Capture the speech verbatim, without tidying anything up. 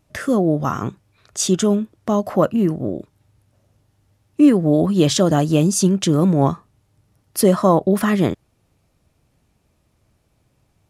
特务网，其中包括狱伍。狱伍也受到严刑折磨，最后无法忍